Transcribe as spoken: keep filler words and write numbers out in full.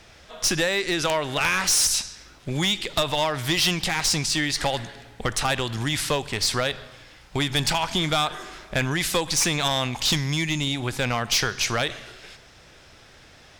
Today is our last week of our vision casting series called, or titled, Refocus, right? We've been talking about and refocusing on community within our church, right?